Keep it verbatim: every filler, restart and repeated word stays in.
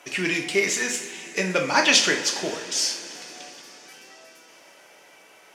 prosecuted cases in the magistrates' courts.